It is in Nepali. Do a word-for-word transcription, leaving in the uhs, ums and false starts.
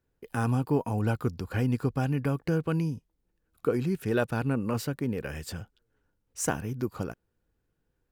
आमाको औँलाको दुखाइ निको पार्ने डाक्टर पनि कहिल्यै फेला पार्न नसकिने रहेछ। साह्रै दुःख लाग्छ।